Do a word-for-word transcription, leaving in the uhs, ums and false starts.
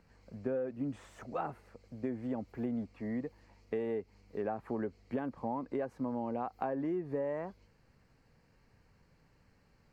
d'une soif de vie en plénitude. Et, et là, il faut le, bien le prendre. Et à ce moment-là, aller vers